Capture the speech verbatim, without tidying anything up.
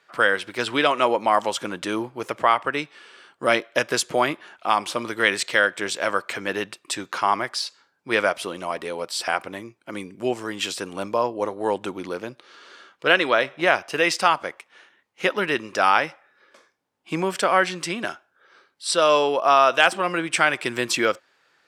prayers, because we don't know what Marvel's going to do with the property, right? At this point, um, some of the greatest characters ever committed to comics, we have absolutely no idea what's happening. I mean, Wolverine's just in limbo. What a world do we live in? But anyway, yeah, today's topic. Hitler didn't die. He moved to Argentina. So uh, that's what I'm going to be trying to convince you of.